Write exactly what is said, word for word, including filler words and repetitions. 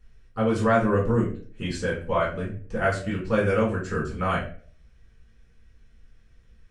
"I was rather a brute," he said quietly, "to ask you to play that overture tonight."